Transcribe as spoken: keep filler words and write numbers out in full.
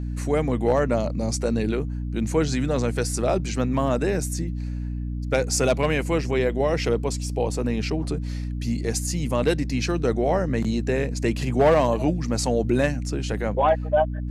fois, moi, Gwar, dans, dans cette année-là. Puis une fois, je les ai vus dans un festival, puis je me demandais, esti, c'est la première fois que je voyais Gwar, je savais pas ce qui se passait dans les shows, tu sais. Puis, esti, il vendait des t-shirts de Gwar, mais il était, c'était écrit Gwar en rouge, mais son blanc, tu sais. J'étais comme... Ouais,